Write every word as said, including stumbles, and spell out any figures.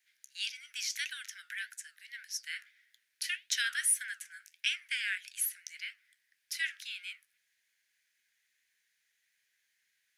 Yerini dijital ortama bıraktığı günümüzde Türk çağdaş sanatının en değerli isimleri Türkiye'nin